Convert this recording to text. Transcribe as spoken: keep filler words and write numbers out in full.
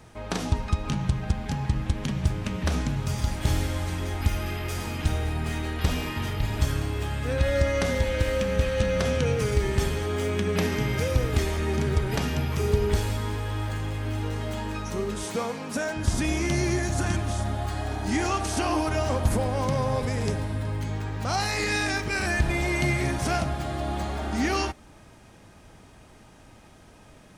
Storms and seasons, you've showed up for me. My Ebenezer, you